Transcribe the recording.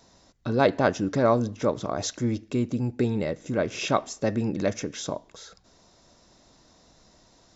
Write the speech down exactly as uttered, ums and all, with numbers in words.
A light touch to cut off drops of excruciating pain that feel like sharp stabbing electric shocks.